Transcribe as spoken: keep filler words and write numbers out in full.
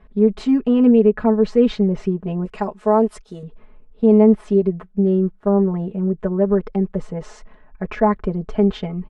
Your two animated conversation this evening with Count Vronsky, he enunciated the name firmly and with deliberate emphasis, attracted attention.